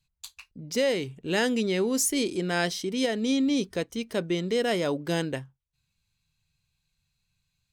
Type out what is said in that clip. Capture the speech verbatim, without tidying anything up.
Je, rangi nyeusi inaashiria nini katika bendera ya Uganda?